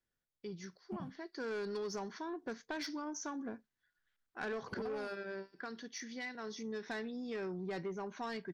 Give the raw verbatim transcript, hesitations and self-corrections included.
Et du coup, en fait, euh, nos enfants peuvent pas jouer ensemble. Alors que euh, quand tu viens dans une famille où il y a des enfants et que